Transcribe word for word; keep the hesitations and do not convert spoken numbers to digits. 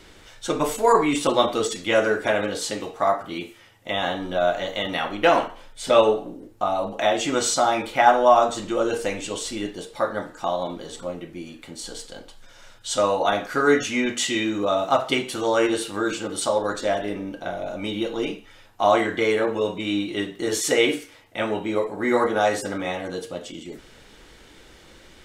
So before we used to lump those together kind of in a single property, and, uh, and now we don't. So uh, as you assign catalogs and do other things, you'll see that this part number column is going to be consistent. So I encourage you to uh, update to the latest version of the SOLIDWORKS add-in uh, immediately. All your data will be is safe and will be reorganized in a manner that's much easier.